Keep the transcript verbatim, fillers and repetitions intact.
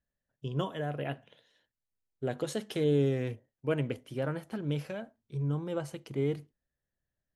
Y no, era real. La cosa es que, bueno, investigaron esta almeja y no me vas a creer